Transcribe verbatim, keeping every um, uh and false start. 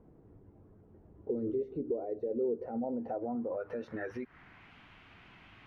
گنجشکی با عجله و تمام توان به آتش نزدیک